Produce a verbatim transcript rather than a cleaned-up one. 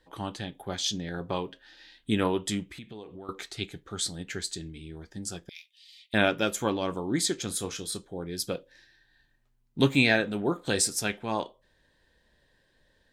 content questionnaire about, you know, do people at work take a personal interest in me or things like that. And that's where a lot of our research on social support is. But looking at it in the workplace, it's like, well,